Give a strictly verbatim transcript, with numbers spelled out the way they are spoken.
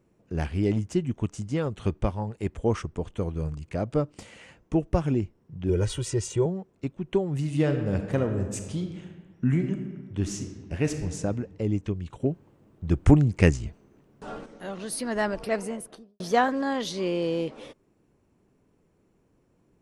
la réalité du quotidien entre parents et proches porteurs de handicap. Pour parler de l'association, écoutons Viviane Kalawinski, l'une de ses responsables. Elle est au micro de Pauline Casier. Alors, je suis Madame Kalawinski Viviane, j'ai